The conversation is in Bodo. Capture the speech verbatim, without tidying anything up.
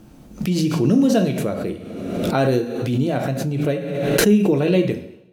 बिजिखौनो मोजाङै थुवाखै आरो बिनि आखान्थिनिफ्राय थै गलायलायदों।